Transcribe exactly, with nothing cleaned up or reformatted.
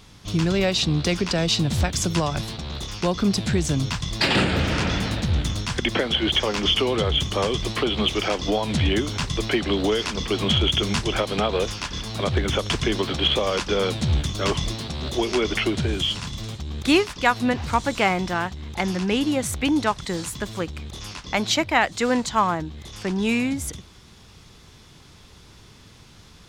Humiliation and degradation are facts of life. Welcome to prison. It depends who's telling the story, I suppose. The prisoners would have one view, the people who work in the prison system would have another, and I think it's up to people to decide uh, you know, where, where the truth is. Give government propaganda and the media spin doctors the flick. And check out Doin' Time for news,